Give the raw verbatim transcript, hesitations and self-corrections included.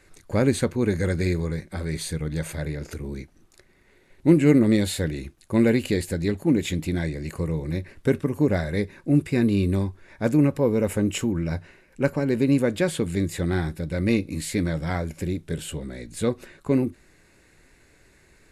quale sapore gradevole avessero gli affari altrui. Un giorno mi assalì con la richiesta di alcune centinaia di corone per procurare un pianino ad una povera fanciulla, la quale veniva già sovvenzionata da me insieme ad altri per suo mezzo con un